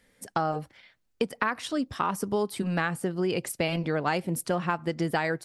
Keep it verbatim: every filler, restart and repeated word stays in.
of it's actually possible to massively expand your life and still have the desire